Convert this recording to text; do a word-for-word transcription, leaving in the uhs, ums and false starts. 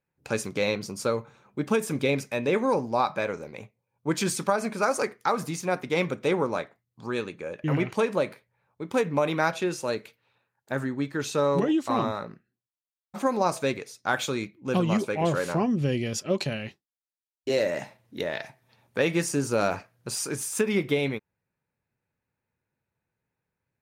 play some games. And so we played some games, and they were a lot better than me, which is surprising because I was like, I was decent at the game, but they were like really good. Yeah. And we played like, we played money matches like every week or so. Where are you from? Um, I'm from Las Vegas. I actually live oh, in Las Vegas right now. From Vegas. Okay. Yeah. Yeah. Vegas is a, it's a city of gaming.